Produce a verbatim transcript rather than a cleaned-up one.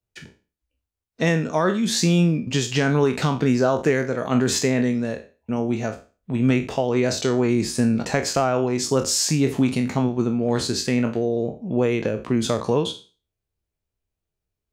And are you seeing just generally companies out there that are understanding that, you know, we have we make polyester waste and textile waste. Let's see if we can come up with a more sustainable way to produce our clothes?